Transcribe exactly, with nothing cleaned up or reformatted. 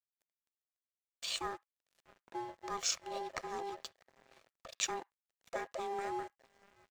Все. Больше меня никого нет. Причем папа и мама